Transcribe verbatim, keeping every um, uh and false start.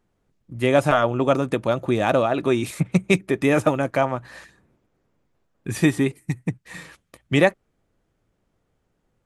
Llegas a un lugar donde te puedan cuidar o algo y te tiras a una cama. Sí, sí. Mira,